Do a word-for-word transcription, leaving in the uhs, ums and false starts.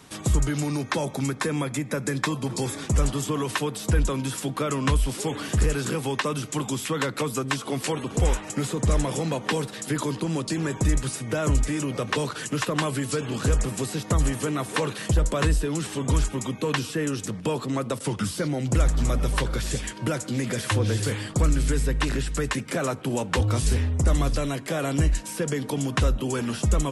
Subimos no palco, metemos a guita dentro do bolso. Tantos holofotes tentam desfocar o nosso fogo. Reres revoltados porque o swag causa desconforto. Pô, nós só tamo a romba a porta. Vi com tu meu time é tipo se dar um tiro da boca. Nós tamo a viver do rap, vocês estão vivendo a forca. Já parecem uns fogões porque todos cheios de boca. Motherfucker, Simon Black, motherfucker, cê. Black niggas foda, vê. Quando vês aqui respeita e cala a tua boca, vê. Tamo a dar na cara, né? Sei bem como tá doendo. Tamo